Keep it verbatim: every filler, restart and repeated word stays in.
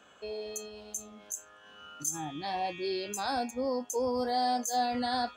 मनदि Madhupur Ganpati